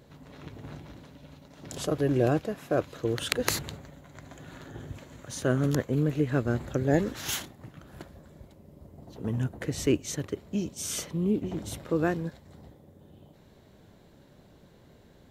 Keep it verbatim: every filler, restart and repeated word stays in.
Så er det lørdag før påske. Og Søren og Emily har været på land. Som I nok kan se, så er det is, ny is på vandet.